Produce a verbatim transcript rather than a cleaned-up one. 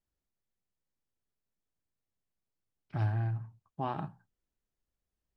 啊，哇，